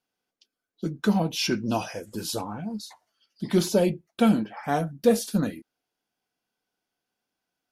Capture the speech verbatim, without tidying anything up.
The gods should not have desires, because they don't have destiny.